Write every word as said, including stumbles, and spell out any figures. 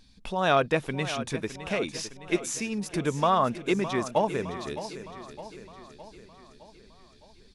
Apply our definition to this case, it seems to demand images of images.